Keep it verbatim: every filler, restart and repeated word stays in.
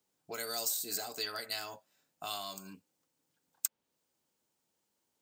whatever else is out there right now. Um,